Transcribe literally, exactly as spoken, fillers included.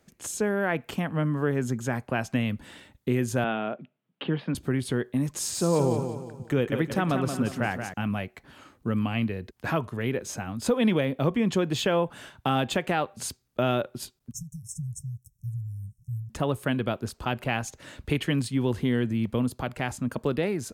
Sir, I can't remember his exact last name, is uh, Kirsten's producer, and it's so, so good. good. Every time, Every time I listen I to tracks, track. I'm like reminded how great it sounds. So anyway, I hope you enjoyed the show. Uh, check out... Uh, tell a friend about this podcast. Patrons, you will hear the bonus podcast in a couple of days.